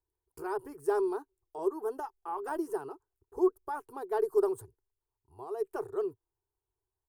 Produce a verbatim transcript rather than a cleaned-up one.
Traffic जाममा अरूभन्दा अगाडि जान फुटपाथमा गाडी कुदाउँछन्। मलाई त रन